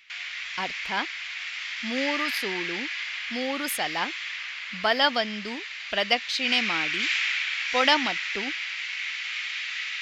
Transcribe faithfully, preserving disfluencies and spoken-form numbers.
ಅರ್ಥ: ಮೂರು ಸೂಳು ಮೂರು ಸಲ ಬಲವಂದು ಪ್ರದಕ್ಷಿಣೆ ಮಾಡಿ ಪೊಡಮಟ್ಟು